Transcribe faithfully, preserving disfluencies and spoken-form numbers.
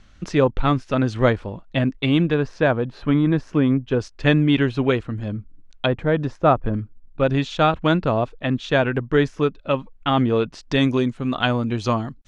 Seal pounced on his rifle and aimed at a savage swinging a sling just ten meters away from him. I tried to stop him, but his shot went off and shattered a bracelet of amulets dangling from the islander's arm.